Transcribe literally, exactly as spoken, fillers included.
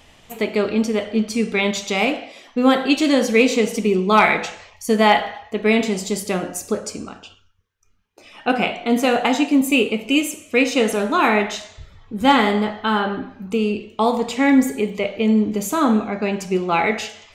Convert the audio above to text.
that go into, the, into branch J, we want each of those ratios to be large so that the branches just don't split too much. Okay, and so as you can see, if these ratios are large, then um, the, all the terms in the, in the sum are going to be large.